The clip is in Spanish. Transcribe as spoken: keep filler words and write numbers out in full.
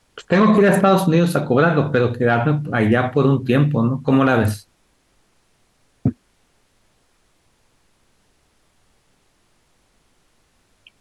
Pues tengo que ir a Estados Unidos a cobrarlo, pero quedarme allá por un tiempo, ¿no? ¿Cómo la ves?